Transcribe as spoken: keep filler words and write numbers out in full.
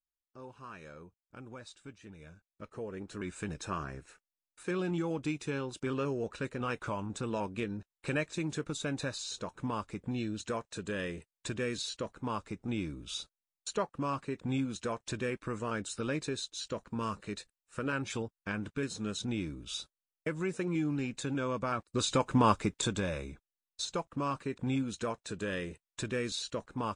Ohio, and West Virginia, according to Refinitiv. Fill in your details below or click an icon to log in, connecting to percent S Stock Market News. Today, today's stock market news. Stock Market News. Today provides the latest stock market, financial, and business news. Everything you need to know about the stock market today. Stock Market News. Today, today's stock market.